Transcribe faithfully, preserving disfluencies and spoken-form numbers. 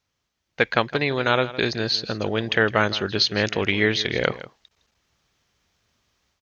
The company went out of business and the wind turbines were dismantled years ago.